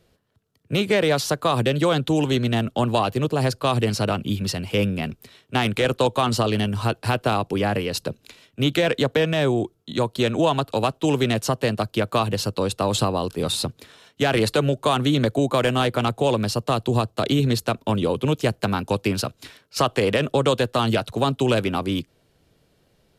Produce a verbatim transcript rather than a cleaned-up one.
Nigeriassa kahden joen tulviminen on vaatinut lähes kahdensadan ihmisen hengen. Näin kertoo kansallinen hätäapujärjestö. Niger ja Benue-jokien uomat ovat tulvineet sateen takia kahdessatoista osavaltiossa. Järjestön mukaan viime kuukauden aikana kolmesataatuhatta ihmistä on joutunut jättämään kotinsa. Sateiden odotetaan jatkuvan tulevina viikkoina.